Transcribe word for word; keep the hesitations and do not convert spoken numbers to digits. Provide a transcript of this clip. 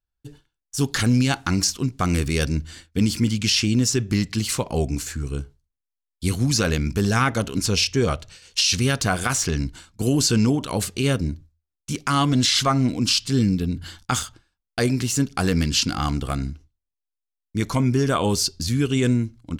so kann mir Angst und Bange werden, wenn ich mir die Geschehnisse bildlich vor Augen führe. Jerusalem belagert und zerstört, Schwerter rasseln, große Not auf Erden, die armen Schwangen und Stillenden, ach, eigentlich sind alle Menschen arm dran. Mir kommen Bilder aus Syrien und